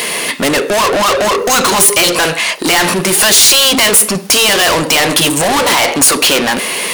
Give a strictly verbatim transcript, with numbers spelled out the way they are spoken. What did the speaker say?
Meine Ur-Ur-Ur-Urgroßeltern lernten die verschiedensten Tiere und deren Gewohnheiten zu kennen.